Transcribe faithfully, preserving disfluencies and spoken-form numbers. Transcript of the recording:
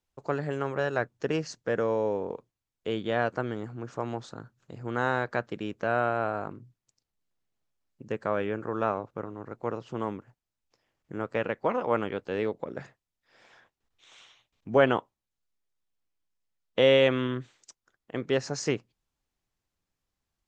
cuál es el nombre de la actriz, pero ella también es muy famosa. Es una catirita de cabello enrulado, pero no recuerdo su nombre. En lo que recuerdo, bueno, yo te digo cuál es. Bueno, em, empieza así.